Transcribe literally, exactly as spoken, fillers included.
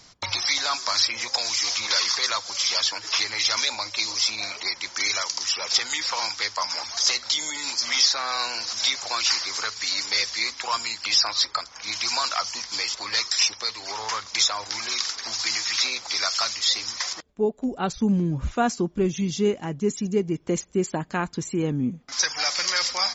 Depuis l'an passé, comme aujourd'hui, là, il paye la cotisation. Je n'ai jamais manqué aussi de, de payer la bourse. C'est mille francs on paye par mois. C'est dix mille huit cent dix francs que je devrais payer, mais payer trois mille deux cent cinquante. Je demande à toutes mes collègues super de Aurora de s'enrouler pour bénéficier de la carte de C M U. Poku Assoumou, face aux préjugés, a décidé de tester sa carte C M U. C'est pour la première fois.